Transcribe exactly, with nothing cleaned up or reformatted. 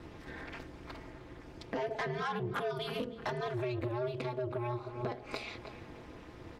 But I'm not a girly, I'm not a very girly type of girl, but